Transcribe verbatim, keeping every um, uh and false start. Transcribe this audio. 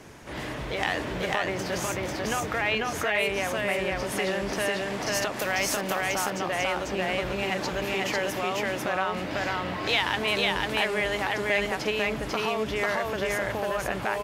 Yeah, the yeah, body's just, body's just not great. Not so, great. Yeah, we've so, made a yeah, decision, decision to, to stop the race stop and the race and not today, start today, looking, looking ahead to the future as well. As but, well. Um, but um, yeah, I mean, yeah, I mean, I really have to I really thank the team, the whole Giro for the support and back.